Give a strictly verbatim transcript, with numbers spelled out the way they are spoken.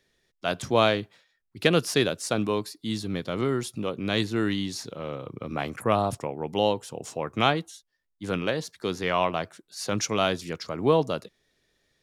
That's why we cannot say that Sandbox is a metaverse, not, neither is uh, a Minecraft or Roblox or Fortnite, even less because they are like centralized virtual world that